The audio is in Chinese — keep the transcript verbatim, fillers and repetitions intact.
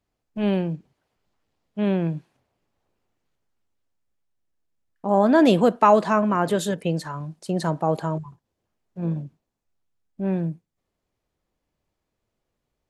嗯嗯，哦，那你会煲汤吗？就是平常经常煲汤吗？嗯嗯